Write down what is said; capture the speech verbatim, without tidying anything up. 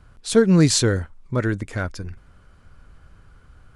"Certainly, sir," muttered the captain.